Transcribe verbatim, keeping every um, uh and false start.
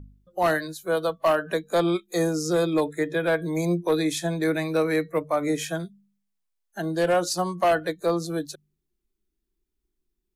points where the particle is located at mean position during the wave propagation, and there are some particles which